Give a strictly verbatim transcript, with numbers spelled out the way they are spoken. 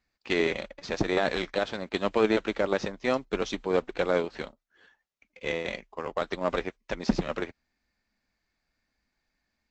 que ese sería el caso en el que no podría aplicar la exención, pero sí puedo aplicar la deducción. Eh, con lo cual tengo una también se me